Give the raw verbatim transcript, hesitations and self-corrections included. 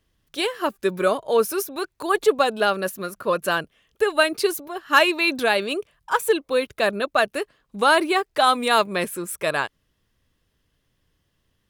کینٛہہ ہفتہٕ برٛونٛہہ اوسُس بہٕ کوچہِ بدلاونس منٛز کھوژان تہٕ وۄنۍ چھُس بہٕ ہائی وے ڈرائیونگ اصل پٲٹھۍ کرنہٕ پتہٕ واریاہ کامیاب محسوس کران۔